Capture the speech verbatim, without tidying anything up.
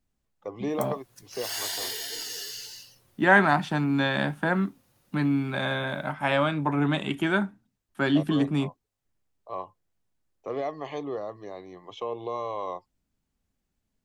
طب ليه اه لقب التمساح مثلا؟ يعني عشان آه، فاهم، من آه، حيوان برمائي كده، فليه اه. في الاتنين. اه. اه. طب يا عم حلو يا عم، يعني ما شاء الله.